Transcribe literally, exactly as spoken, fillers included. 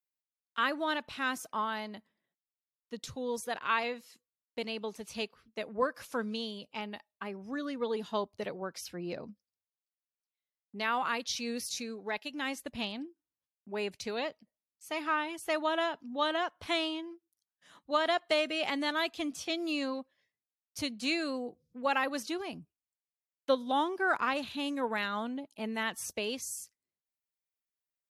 I want to pass on the tools that I've been able to take that work for me, and I really, really hope that it works for you. Now I choose to recognize the pain, wave to it, say hi, say what up, what up, pain, what up, baby, and then I continue to do what I was doing. The longer I hang around in that space,